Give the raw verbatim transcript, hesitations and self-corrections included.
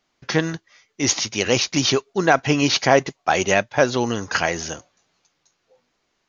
ist die rechtliche Unabhängigkeit beider Personenkreise.